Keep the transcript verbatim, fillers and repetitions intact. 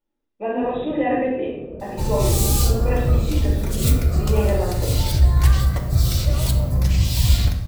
La narració llarga té, habitualment, un prestigi que sovint li nega l'entès.